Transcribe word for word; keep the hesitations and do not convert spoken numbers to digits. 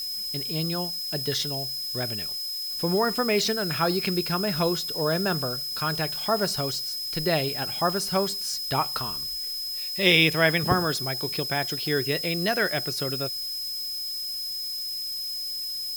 in annual additional revenue. For more information on how you can become a host or a member, contact Harvest Hosts today at harvest hosts dot com. Hey, Thriving Farmers, Michael Kilpatrick here with yet another episode of the